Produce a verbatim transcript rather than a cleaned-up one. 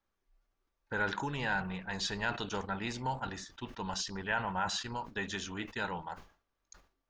Per alcuni anni ha insegnato giornalismo all'Istituto Massimiliano Massimo dei Gesuiti a Roma.